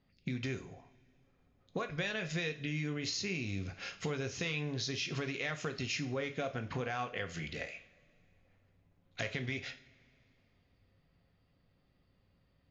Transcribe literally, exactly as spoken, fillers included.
You do. What benefit do you receive for the things that you, for the effort that you wake up and put out every day? I can be